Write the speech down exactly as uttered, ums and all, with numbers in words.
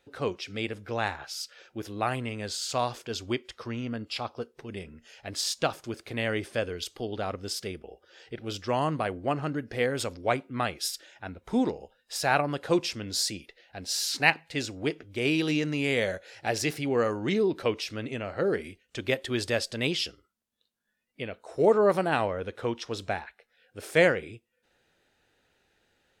coach made of glass, with lining as soft as whipped cream and chocolate pudding, and stuffed with canary feathers pulled out of the stable. It was drawn by one hundred pairs of white mice, and the poodle sat on the coachman's seat and snapped his whip gaily in the air, as if he were a real coachman in a hurry to get to his destination. In a quarter of an hour the coach was back. The fairy